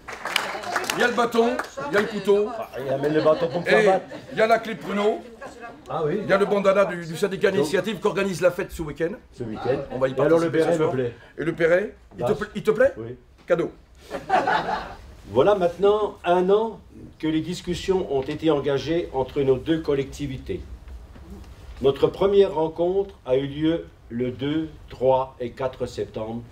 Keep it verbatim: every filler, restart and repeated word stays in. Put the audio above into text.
Il y a le bâton, il y a le couteau. Il amène le bâton pour faire battre. Il y a la clé de pruneau. Ah oui. Il y a le bandana du, du syndicat d'initiative qui organise la fête ce week-end. Ce week-end. On va y participer. Et alors le béret me plaît. Et le béret, il te, il te plaît? Oui. Cadeau. Voilà maintenant un an que les discussions ont été engagées entre nos deux collectivités. Notre première rencontre a eu lieu le deux, trois et quatre septembre